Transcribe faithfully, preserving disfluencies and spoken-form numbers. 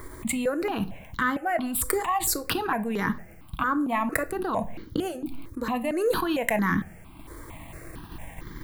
ᱡᱤᱭᱚᱱ ᱨᱮ ᱟᱭᱢᱟ ᱨᱟᱹᱥᱠᱟᱹ ᱟᱨ ᱥᱩᱠᱷᱮᱢ ᱟᱹᱜᱩᱭᱟ᱾ ᱟᱢ ᱧᱟᱢ ᱠᱟᱛᱮ ᱫᱚ ᱤᱧ ᱵᱷᱟᱜᱟᱱᱤᱧ ᱦᱩᱭ ᱟᱠᱟᱱᱟ᱾